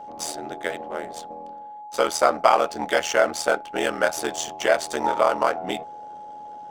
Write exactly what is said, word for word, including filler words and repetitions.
in the gateways. So Sanballat and Geshem sent me a message suggesting that I might meet